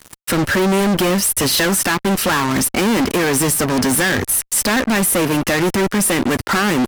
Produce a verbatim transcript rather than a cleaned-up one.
From premium gifts to show-stopping flowers and irresistible desserts, start by saving thirty-three percent with Prime